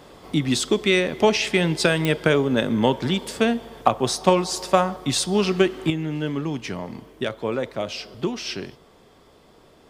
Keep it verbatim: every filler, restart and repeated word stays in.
I biskupie poświęcenie pełne modlitwy, apostolstwa i służby innym ludziom. Jako lekarz duszy